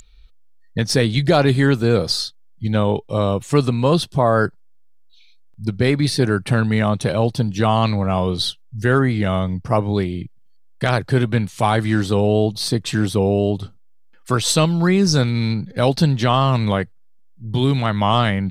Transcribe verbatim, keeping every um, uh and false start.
and say, you got to hear this. You know, uh, for the most part, the babysitter turned me on to Elton John when I was very young, probably, God, could have been five years old, six years old. For some reason, Elton John, like, blew my mind.